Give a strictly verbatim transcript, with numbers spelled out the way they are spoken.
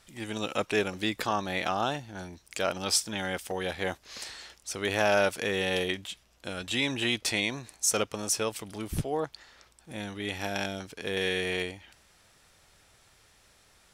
Give you another update on V COM A I, and got another scenario for you here. So we have a, a G M G team set up on this hill for Blue four, and we have a